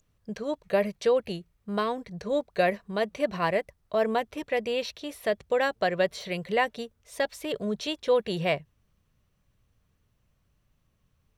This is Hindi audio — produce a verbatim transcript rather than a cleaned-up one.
धूपगढ़ चोटी माउंट धूपगढ़ मध्य भारत और मध्य प्रदेश की सतपुड़ा पर्वत श्रृंखला की सबसे ऊँची चोटी है।